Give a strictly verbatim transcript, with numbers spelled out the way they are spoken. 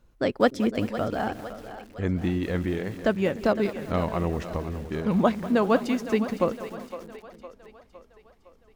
Like, what do you think about that? In the N B A? W N B A. Oh, I don't watch W N B A. Oh my, no, what do you think about